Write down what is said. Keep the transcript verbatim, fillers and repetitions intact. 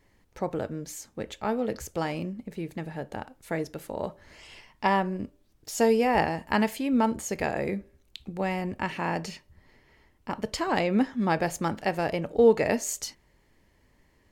problems, which I will explain if you've never heard that phrase before. Um, so yeah, and a few months ago when I had, at the time, my best month ever in August,